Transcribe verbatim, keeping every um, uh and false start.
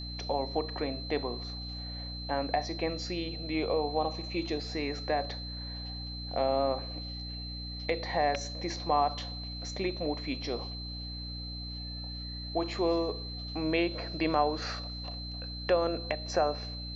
or footprint tables. And as you can see, the uh, one of the features says that uh, it has the smart sleep mode feature, which will make the mouse turn itself